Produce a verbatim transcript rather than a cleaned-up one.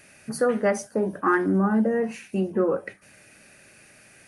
Also guested on "Murder, She Wrote".